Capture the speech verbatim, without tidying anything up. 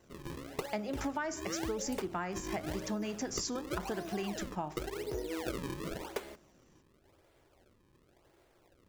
An improvised explosive device had detonated soon after the plane took off.